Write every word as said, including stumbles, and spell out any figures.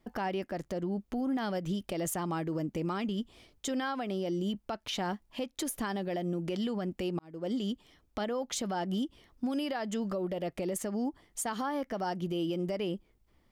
ಕಾರ್ಯಕರ್ತರು ಪೂರ್ಣಾವಧಿ ಕೆಲಸ ಮಾಡುವಂತೆ ಮಾಡಿ, ಚುನಾವಣೆಯಲ್ಲಿ ಪಕ್ಷ ಹೆಚ್ಚು ಸ್ಥಾನಗಳನ್ನು ಗೆಲ್ಲುವಂತೆ ಮಾಡುವಲ್ಲಿ ಪರೋಕ್ಷವಾಗಿ ಮುನಿರಾಜು ಗೌಡರ ಕೆಲಸವೂ ಸಹಾಯಕವಾಗಿದೆ ಎಂದರೆ